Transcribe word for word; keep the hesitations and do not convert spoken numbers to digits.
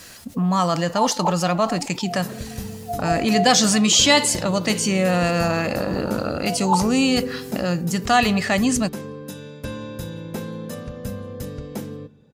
мало для того, чтобы разрабатывать какие-то э, или даже замещать вот эти, э, эти узлы, э, детали, механизмы.